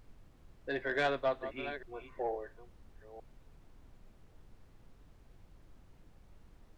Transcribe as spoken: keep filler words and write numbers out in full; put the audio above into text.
They forgot about the heat and went forward.